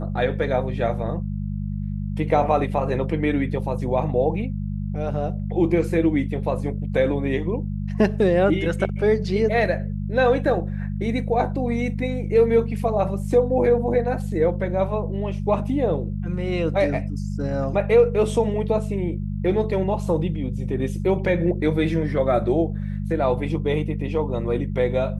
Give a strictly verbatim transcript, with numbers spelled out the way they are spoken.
Aí eu pegava o Javan, ficava ali fazendo. O primeiro item eu fazia o Armog. Aham. O terceiro item eu fazia um Cutelo Negro. Meu Deus, tá E, e- perdido. era. Não, então. E de quarto item eu meio que falava: se eu morrer, eu vou renascer. Aí eu pegava um Anjo Guardião. Meu É, Deus é, do céu. Mas eu, eu sou muito assim, eu não tenho noção de builds, entendeu? Eu pego, um- eu vejo um jogador, sei lá, eu vejo o B R T T jogando, aí ele pega